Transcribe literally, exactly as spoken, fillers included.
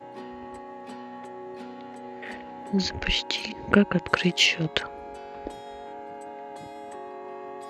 Запусти как открыть счет.